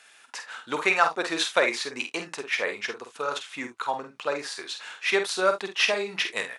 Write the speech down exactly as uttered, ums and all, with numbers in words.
Looking up at his face in the interchange of the first few commonplaces, she observed a change in